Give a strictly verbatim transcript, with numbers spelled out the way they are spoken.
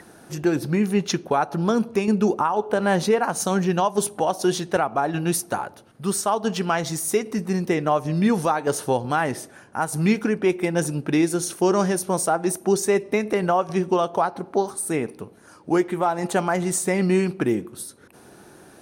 de dois mil e vinte e quatro, mantendo alta na geração de novos postos de trabalho no estado. Do saldo de mais de cento e trinta e nove mil vagas formais, as micro e pequenas empresas foram responsáveis por setenta e nove vírgula quatro por cento, o equivalente a mais de cem mil empregos.